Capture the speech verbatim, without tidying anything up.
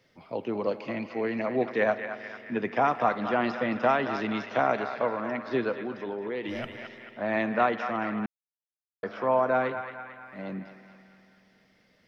I'll do what I can for you. Now, I walked out into the car park and James Fantasia's in his car just hovering around because he was at Woodville already. Yep. And they train Friday and